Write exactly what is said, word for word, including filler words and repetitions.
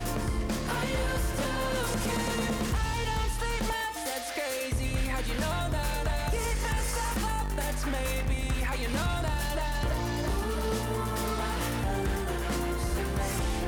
I used to care. I don't sleep much, that's crazy. How'd you know that I keep myself up? That's maybe how you know that I ooh, I hallucinate.